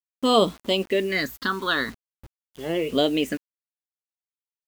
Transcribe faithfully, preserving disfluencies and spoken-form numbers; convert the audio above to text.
Oh, thank goodness. Tumblr. Okay. Love me some